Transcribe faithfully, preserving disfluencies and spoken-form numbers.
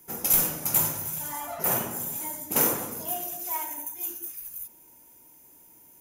five, six, seven, eight, seven, six.